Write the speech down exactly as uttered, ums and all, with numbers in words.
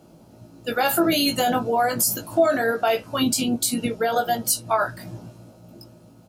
The referee then awards the corner by pointing to the relevant arc.